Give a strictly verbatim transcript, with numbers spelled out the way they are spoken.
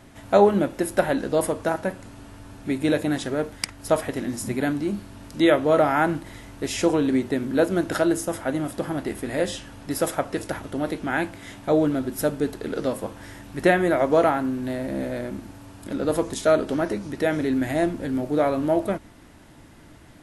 اول ما بتفتح الاضافة بتاعتك بيجي لك هنا يا شباب صفحة الانستجرام دي دي عبارة عن الشغل اللي بيتم. لازم تخلي الصفحة دي مفتوحة ما تقفلهاش، دي صفحة بتفتح اوتوماتيك معاك اول ما بتثبت الاضافة. بتعمل عبارة عن الاضافة بتشتغل اوتوماتيك، بتعمل المهام الموجودة على الموقع.